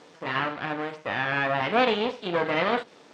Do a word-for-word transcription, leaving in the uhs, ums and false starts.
a, a nuestra ganadera y lo tenemos